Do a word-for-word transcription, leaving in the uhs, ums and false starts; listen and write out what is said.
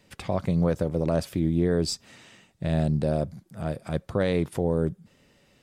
talking with over the last few years. And uh, I, I pray for